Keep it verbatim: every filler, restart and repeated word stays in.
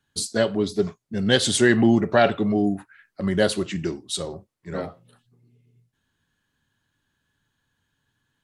that was the, the necessary move, the practical move. I mean, that's what you do. So, you know. Yeah.